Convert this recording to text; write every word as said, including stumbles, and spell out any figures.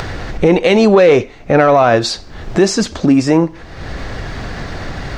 in any way in our lives, this is pleasing